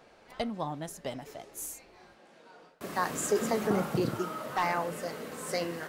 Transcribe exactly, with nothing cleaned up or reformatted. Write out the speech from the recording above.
and wellness benefits. We've got six hundred fifty thousand seniors